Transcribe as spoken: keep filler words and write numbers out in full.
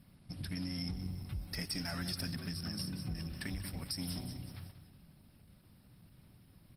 In twenty thirteen, I registered the business. In twenty fourteen,